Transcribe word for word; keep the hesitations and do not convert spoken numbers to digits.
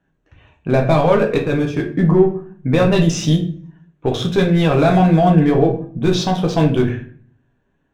La parole est à Monsieur Ugo Bernalicis, pour soutenir l'amendement numéro deux cent soixante-deux.